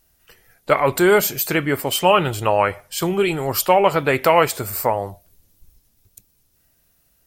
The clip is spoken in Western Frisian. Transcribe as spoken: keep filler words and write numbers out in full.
De auteurs stribje folsleinens nei, sûnder yn oarstallige details te ferfallen.